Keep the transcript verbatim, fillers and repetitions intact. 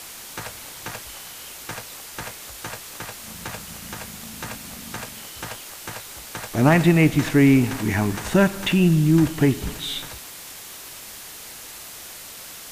By nineteen eighty-three, we held thirteen new patents.